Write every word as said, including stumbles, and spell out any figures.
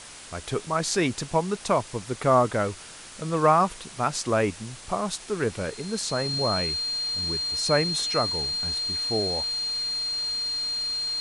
I took my seat upon the top of the cargo, and the raft, thus laden, passed the river in the same way, and with the same struggle as before.